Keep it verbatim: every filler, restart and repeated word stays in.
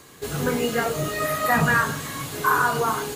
meninggal karena Allah.